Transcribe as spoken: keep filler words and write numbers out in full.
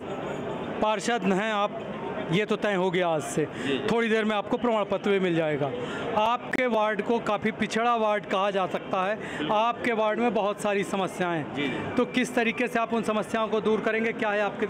पार्षद हैं आप, ये तो तय हो गया आज से। थोड़ी देर में आपको प्रमाण पत्र भी मिल जाएगा। आपके वार्ड को काफ़ी पिछड़ा वार्ड कहा जा सकता है। आपके वार्ड में बहुत सारी समस्याएं हैं, तो किस तरीके से आप उन समस्याओं को दूर करेंगे, क्या है आपके